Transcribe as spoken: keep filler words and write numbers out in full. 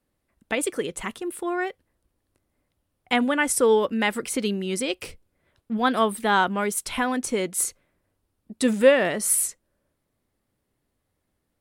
basically attack him for it. And when I saw Maverick City Music, one of the most talented, diverse